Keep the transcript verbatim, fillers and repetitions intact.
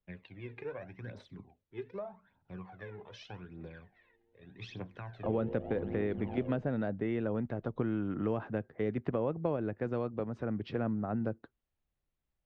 كبير كده، بعد كده اسلقه يطلع، اروح جاي مقشر ال- القشره بتاعته اللي هو انت ب... ب... بتجيب من. مثلا قد ايه لو انت هتاكل لوحدك؟ هي دي بتبقى وجبة ولا كذا وجبة مثلا بتشيلها من عندك؟